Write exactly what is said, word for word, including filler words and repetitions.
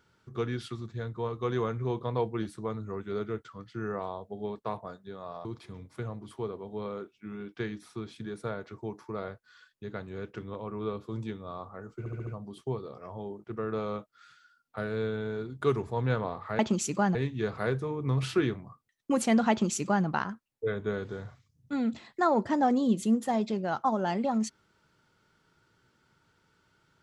隔离十四天，隔隔离完之后，刚到布里斯班的时候，觉得这城市啊，包括大环境啊，都挺非常不错的。包括就是这一次系列赛之后出来，也感觉整个澳洲的风景啊，还是非常非常不错的。然后这边的还各种方面吧，还还挺习惯的，也还都能适应嘛。目前都还挺习惯的吧？对对对。嗯，那我看到你已经在这个奥兰亮相。